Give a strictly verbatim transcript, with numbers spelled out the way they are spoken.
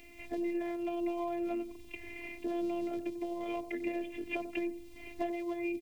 and he landed on the island. Landed on the board up against something. Anyway.